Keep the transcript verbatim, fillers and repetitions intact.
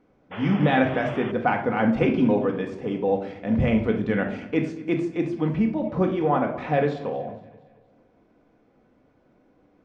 You manifested the fact that I'm taking over this table and paying for the dinner. It's, it's, it's when people put you on a pedestal